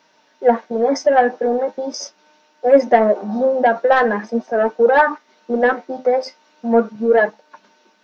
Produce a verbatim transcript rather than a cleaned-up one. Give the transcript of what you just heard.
La finestra del primer pis és de llinda plana sense decorar i l'ampit és motllurat.